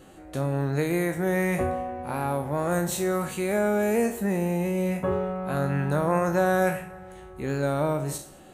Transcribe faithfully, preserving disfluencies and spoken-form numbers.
Don't leave me, I want you here with me. I know that your love is